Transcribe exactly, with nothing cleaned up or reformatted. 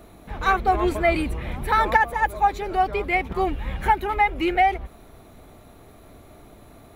Ավտոբուսներից ցանկացած խոչընդոտի դեպքում խնդրում եմ դիմել